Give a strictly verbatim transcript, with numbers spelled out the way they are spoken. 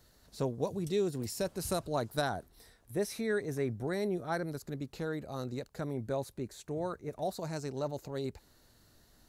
So what we do is we set this up like that. This here is a brand new item that's going to be carried on the upcoming Bell Speak store. It also has a level three